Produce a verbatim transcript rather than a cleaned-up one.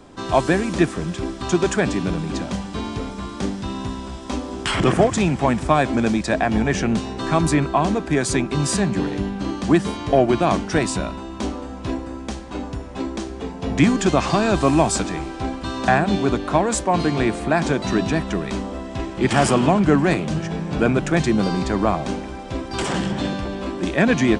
are very different to the twenty millimeter. The fourteen point five millimeter ammunition comes in armor-piercing incendiary, with or without tracer. Due to the higher velocity and with a correspondingly flatter trajectory, it has a longer range than the twenty millimeter round. The energy